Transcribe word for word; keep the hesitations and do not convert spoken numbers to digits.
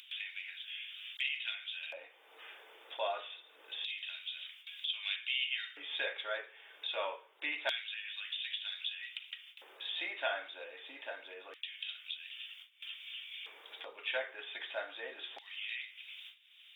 same thing as B times A plus C times A. So my B here would be six, right? So B times A is like six times eight. C times A, C times A is like two times eight. Let's double check this. six times eight is forty-eight.